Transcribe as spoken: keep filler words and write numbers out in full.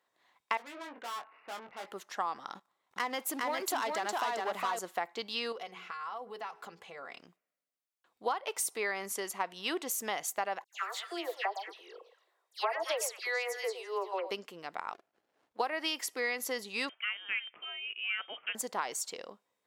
Everyone's got some type of trauma. And it's important, and it's to, important identify to identify what has affected you and how without comparing. What experiences have you dismissed that have actually affected you? What are the experiences you avoid thinking about? What are the experiences you've been sensitized to?